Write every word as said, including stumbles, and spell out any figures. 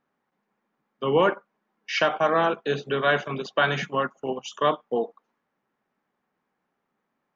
The word "chaparral" is derived from the Spanish word for scrub oak.